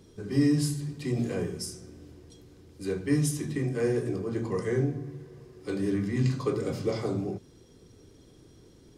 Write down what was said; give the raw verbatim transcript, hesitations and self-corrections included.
The best ten ayahs. The best ten ayah in the Holy Quran, and he revealed قد أفلح المؤمنون.